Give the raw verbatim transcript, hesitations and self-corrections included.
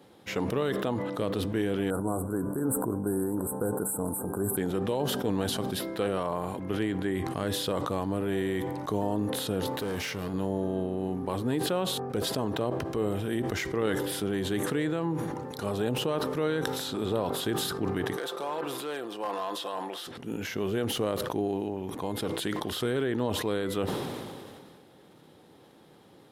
šim projektam, kā tas bija arī ar maz brīdi pirms, kur bija Ingūns Petersons un Kristīna Zadovska, un mēs faktiski tajā brīdī aizsākām arī koncertēšanu baznīcās. Pēc tam tapa īpašs projekts arī Zigfrīdam, kā Ziemassvētku projekts, Zelta sirds, kur bija tikai skalbas dzeja un zvana ansamblis. Šo Ziemassvētku koncertu ciklu sēriju noslēdza